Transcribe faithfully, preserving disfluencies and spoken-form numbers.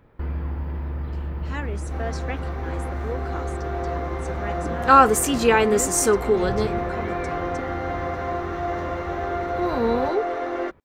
Harris first recognized the broadcasting talents of Rex Murphy. Oh, the C G I in this is so cool, isn't it?